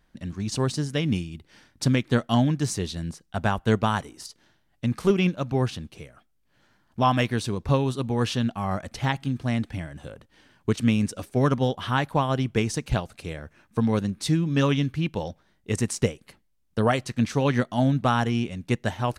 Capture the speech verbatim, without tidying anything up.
and resources they need to make their own decisions about their bodies, including abortion care. Lawmakers who oppose abortion are attacking Planned Parenthood, which means affordable, high-quality basic health care for more than two million people is at stake. The right to control your own body and get the health